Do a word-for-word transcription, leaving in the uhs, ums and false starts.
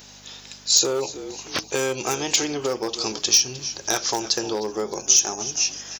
So, um, I'm entering a robot competition, the App Phone ten dollar Robot Challenge.